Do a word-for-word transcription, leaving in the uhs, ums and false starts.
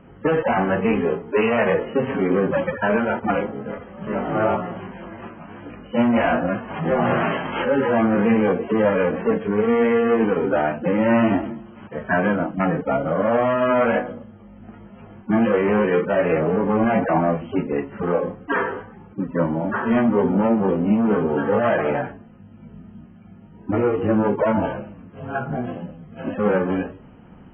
သစ္စာမသိလို့သိရတဲ့ဖြစ်ဆွေလို့တခါတော့မှတ်လိုက်ဘူးတော့ရှင်းကြလားသစ္စာမသိလို့သိရတဲ့ဖြစ်ဆွေလို့သာတင်တခါတော့မှတ်လိုက်ပါတော့တဲ့မင်းတို့ရိုးရိုးကြတဲ့ဘုဘုံနဲ့တောင်းလို့ရှိတယ်ဆိုတော့ဒီကြောင့်ကျင်းကိုမုန်းကိုညီးလို့ဘဝတွေကမလို့ခြင်းကိုကောင်းတယ်ဆိုရဘူး